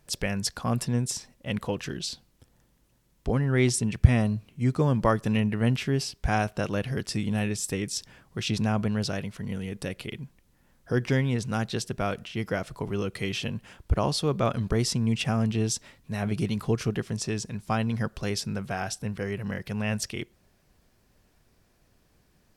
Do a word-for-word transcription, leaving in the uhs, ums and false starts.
spans continents and cultures. Born and raised in Japan, Yuko embarked on an adventurous path that led her to the United States, where she's now been residing for nearly a decade. Her journey is not just about geographical relocation, but also about embracing new challenges, navigating cultural differences, and finding her place in the vast and varied American landscape.